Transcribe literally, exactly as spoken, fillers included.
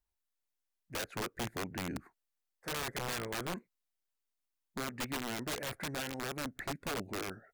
That's what people do. Kind of like nine eleven? Well, do you remember after nine eleven, people were